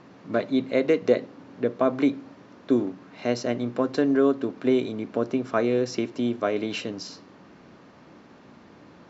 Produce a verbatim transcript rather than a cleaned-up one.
but it added that the public too has an important role to play in reporting fire safety violations